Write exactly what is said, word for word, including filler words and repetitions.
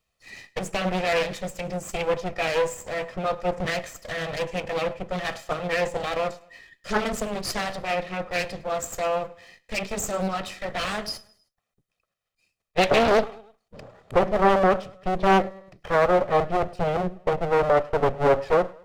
It's going to be very interesting to see what you guys uh, come up with next, and I think a lot of people had fun. There's a lot of comments in the chat about how great it was, so thank you so much for that. Thank you. Thank you very much, Peter, Carter, and your team. Thank you very much for the workshop.